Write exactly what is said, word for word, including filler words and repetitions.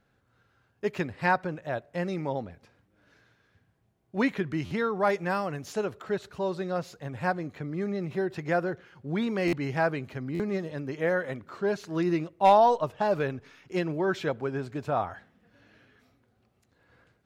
It can happen at any moment. We could be here right now, and instead of Chris closing us and having communion here together, we may be having communion in the air and Chris leading all of heaven in worship with his guitar.